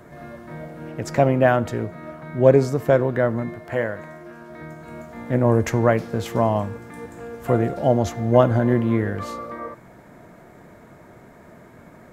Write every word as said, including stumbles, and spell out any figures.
It's coming down to, what is the federal government prepared in order to right this wrong for the almost one hundred years